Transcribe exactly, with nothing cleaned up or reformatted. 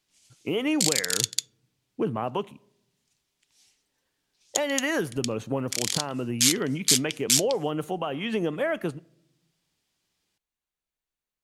anywhere with MyBookie. And it is the most wonderful time of the year, and you can make it more wonderful by using America's